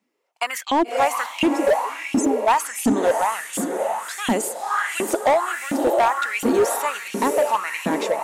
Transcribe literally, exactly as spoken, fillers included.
and is all priced at fifty percent less than similar brands. Plus, Quince only works with factories that use safe, ethical manufacturing